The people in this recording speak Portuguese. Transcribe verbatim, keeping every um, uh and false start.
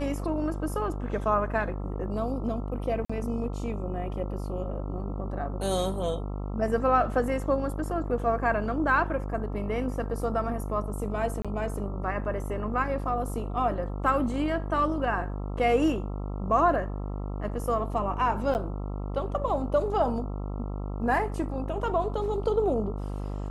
isso com algumas pessoas, porque eu falava, cara, não, não porque era o mesmo motivo, né, que a pessoa não me encontrava. Uhum. Mas eu falava, fazia isso com algumas pessoas, porque eu falava, cara, não dá pra ficar dependendo se a pessoa dá uma resposta, se vai, se não vai, se não vai aparecer, não vai. Eu falo assim, olha, tal dia, tal lugar, quer ir? Bora? Aí a pessoa ela fala, ah, vamos. Então tá bom, então vamos. Né? Tipo, então tá bom, então vamos todo mundo.